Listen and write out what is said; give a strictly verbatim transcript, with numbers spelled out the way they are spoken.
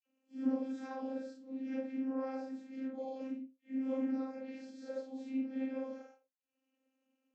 You know just how much you have humor as it's your quality. You know you're not going to be a successful team, they know that.